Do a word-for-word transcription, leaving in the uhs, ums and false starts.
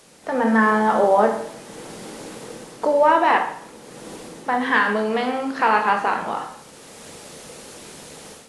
แต่มันนานนะโอ๊ตกูว่าแบบปัญหามึงแม่งคาราคาซังว่ะ